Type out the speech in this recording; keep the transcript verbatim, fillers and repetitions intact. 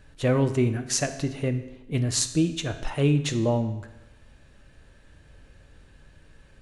Geraldine accepted him in a speech a page long.